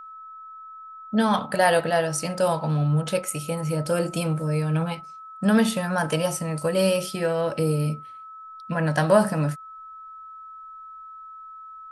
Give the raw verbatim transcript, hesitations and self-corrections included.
No, claro, claro, siento como mucha exigencia todo el tiempo, digo, no me, no me llevé materias en el colegio, eh, bueno, tampoco es que me